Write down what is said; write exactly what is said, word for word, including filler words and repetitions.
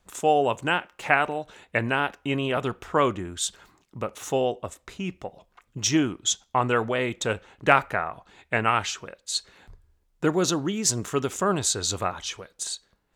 full of not cattle and not any other produce, but full of people, Jews, on their way to Dachau and Auschwitz. There was a reason for the furnaces of Auschwitz.